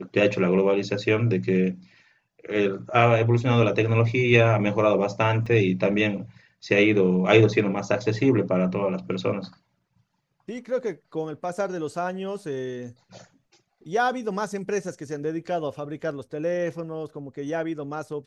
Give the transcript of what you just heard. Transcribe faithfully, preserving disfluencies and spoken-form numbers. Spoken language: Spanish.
que ha hecho la globalización, de que eh, ha evolucionado la tecnología, ha mejorado bastante y también se ha ido, ha ido siendo más accesible para todas las personas. Sí, creo que con el pasar de los años eh, ya ha habido más empresas que se han dedicado a fabricar los teléfonos, como que ya ha habido más op